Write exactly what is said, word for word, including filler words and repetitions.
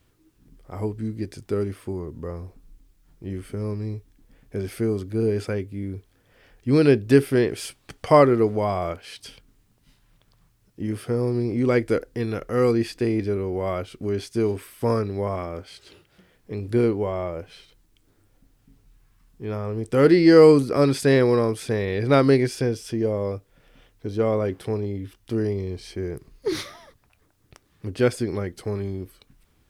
I hope you get to thirty for it, bro. You feel me? Because it feels good. It's like you, you in a different part of the wash. You feel me? You like the in the early stage of the wash where it's still fun washed and good washed. You know what I mean? thirty-year-olds understand what I'm saying. It's not making sense to y'all because y'all like twenty-three and shit. Majestic like twenty,